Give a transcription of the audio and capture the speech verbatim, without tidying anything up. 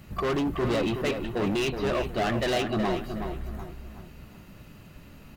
according to their effect or nature of the underlying amount.